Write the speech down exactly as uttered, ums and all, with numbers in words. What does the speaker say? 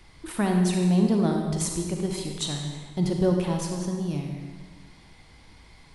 Friends remained alone to speak of the future and to build castles in the air.